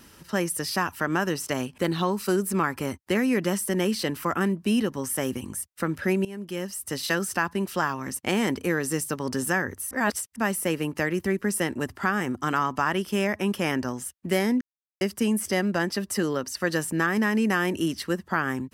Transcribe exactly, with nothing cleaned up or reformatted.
place to shop for Mother's Day than Whole Foods Market. They're your destination for unbeatable savings, from premium gifts to show-stopping flowers and irresistible desserts. By saving thirty-three percent with Prime on all body care and candles. Then, fifteen stem bunch of tulips for just nine ninety-nine each with Prime.